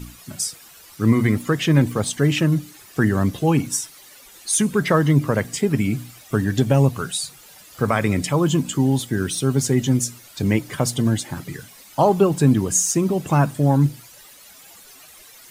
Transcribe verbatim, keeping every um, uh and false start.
removing friction and frustration for your employees, supercharging productivity for your developers, providing intelligent tools for your service agents to make customers happier, all built into a single platform